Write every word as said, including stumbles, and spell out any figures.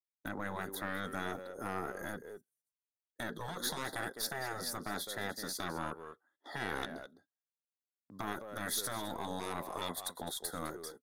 that we went through that uh, it, it looks like it stands the best chance it's ever had, but there's still a lot of obstacles to it.